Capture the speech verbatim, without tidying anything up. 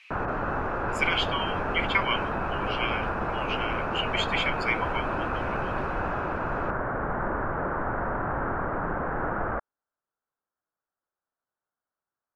Zresztą nie chciałam. Może, może, żebyś ty się zajmował trudną robotą.